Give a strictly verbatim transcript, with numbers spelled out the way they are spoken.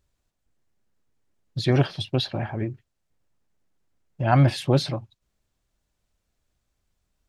زيورخ في سويسرا يا حبيبي. يا عم في سويسرا.